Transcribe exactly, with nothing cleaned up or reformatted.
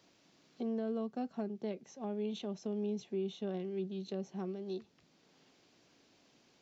In the local context orange also means racial and religious harmony.